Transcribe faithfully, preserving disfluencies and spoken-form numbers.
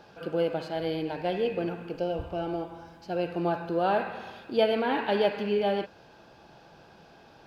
¿Qué puede pasar en la calle? Bueno, que todos podamos saber cómo actuar y además hay actividades